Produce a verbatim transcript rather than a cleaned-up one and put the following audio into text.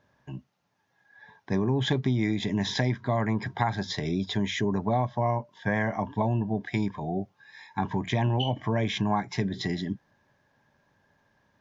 They will also be used in a safeguarding capacity to ensure the welfare of vulnerable people and for general operational activities.